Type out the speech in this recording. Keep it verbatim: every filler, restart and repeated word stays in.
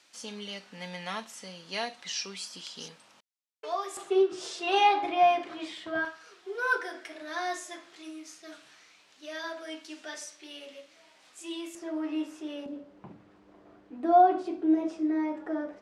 семь лет. Номинация «Я пишу стихи». Осень щедрая пришла, много красок принесла. Яблоки поспели, птицы улетели. Дождик начинает капать.